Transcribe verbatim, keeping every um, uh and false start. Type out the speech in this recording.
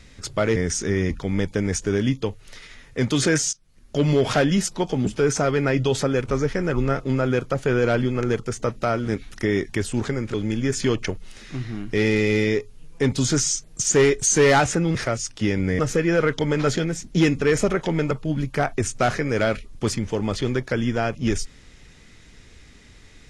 exparejas eh, cometen este delito. Entonces, como Jalisco, como ustedes saben, hay dos alertas de género, una, una alerta federal y una alerta estatal que, que surgen entre dos mil dieciocho. Uh-huh. Eh, entonces, se, se hacen unas quienes, una serie de recomendaciones, y entre esa recomendación pública está generar, pues, información de calidad y es